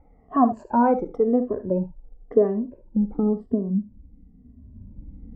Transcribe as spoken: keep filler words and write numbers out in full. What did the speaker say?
Hans eyed it deliberately, drank, and passed on.